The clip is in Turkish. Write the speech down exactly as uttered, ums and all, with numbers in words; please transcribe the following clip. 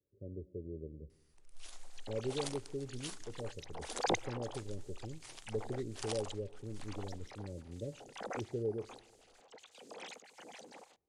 kendi seviyelerinde. A B D endeksleri günü total kapadı. doksan altı Bankası'nın batılı ilçeler yatırım uygulanmasının ardından ülkelerde